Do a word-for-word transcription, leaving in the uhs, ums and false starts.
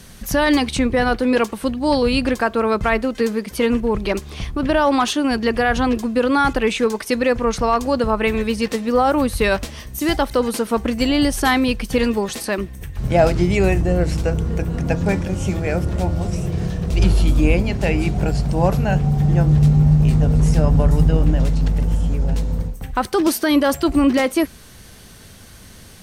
Специально к чемпионату мира по футболу, игры которого пройдут и в Екатеринбурге. Выбирал машины для горожан губернатор еще в октябре прошлого года во время визита в Белоруссию. Цвет автобусов определили сами екатеринбуржцы. Я удивилась даже, что такой красивый автобус. И сиденье-то, и просторно в нем, и все оборудовано очень красиво. Автобус станет доступным для тех,